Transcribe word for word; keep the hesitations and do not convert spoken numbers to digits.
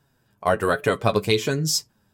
Our Director of Publications,